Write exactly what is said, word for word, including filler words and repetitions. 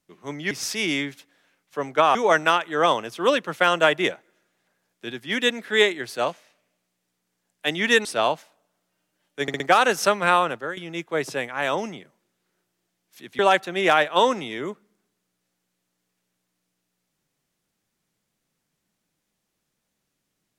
whom you received from God. You are not your own. It's a really profound idea that if you didn't create yourself and you didn't self, then God is somehow in a very unique way saying, I own you. If your life to me, I own you.